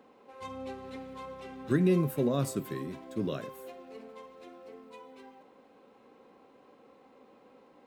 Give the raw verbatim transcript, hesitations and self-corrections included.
Bringing Philosophy to Life.